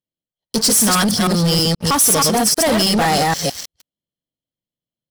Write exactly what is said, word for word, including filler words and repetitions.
It's just non-humanly possible. That's what I mean by